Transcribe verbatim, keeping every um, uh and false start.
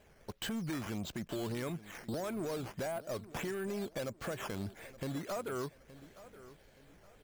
two visions before him. One was that of tyranny and oppression, and the other